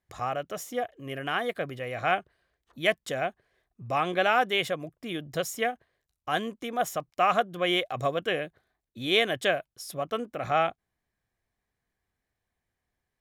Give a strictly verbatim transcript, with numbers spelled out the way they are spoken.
भारतस्य निर्णायकविजयः, यच्च बाङ्गलादेशमुक्तियुद्धस्य अन्तिमसप्ताहद्वये अभवत्, येन च स्वतन्त्रः